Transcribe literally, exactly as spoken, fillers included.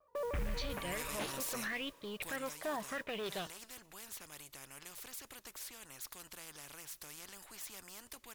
मुझे डर है कि तुम्हारी पीठ पर इसका असर पड़ेगा। La ley del buen samaritano le ofrece protecciones contra el arresto y el enjuiciamiento por